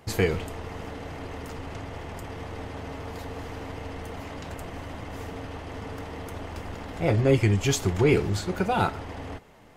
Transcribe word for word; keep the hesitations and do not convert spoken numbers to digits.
It's failed. Yeah, now you can adjust the wheels. Look at that.